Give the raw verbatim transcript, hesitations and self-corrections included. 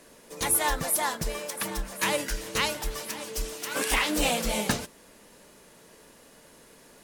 Asamba sambe. Ay ay. Uhlangene.